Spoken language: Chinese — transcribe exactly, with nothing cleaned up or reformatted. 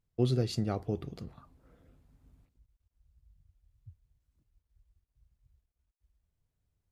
都是在新加坡读的嘛。